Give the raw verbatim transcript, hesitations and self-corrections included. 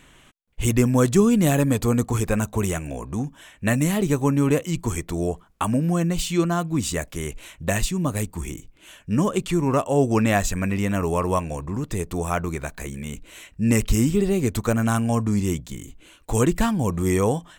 Hĩndĩ ĩmwe Joey nĩ aremetwo nĩ kũhĩtana kũrĩa ng'ondu na nĩ arigagwo nĩ ũrĩa ikũhĩtwo amu mwene cio na ngui ciake ndaciumaga ikuhĩ, no ĩkĩũrũra o ũguo nĩ yacemanirie na rũa rwa ng'ondu rũtetwo handũ gĩthaka-inĩ na ĩkĩigĩrĩra ĩgĩtukana na ng'ondu iria ingĩ. Kori ka ng'ondu ĩyo